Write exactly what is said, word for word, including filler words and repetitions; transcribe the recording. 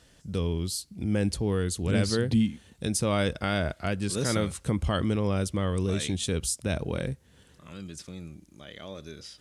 those mentors, whatever. And so I, I, I just Listen, kind of compartmentalize my relationships like, that way. I'm in between like all of this.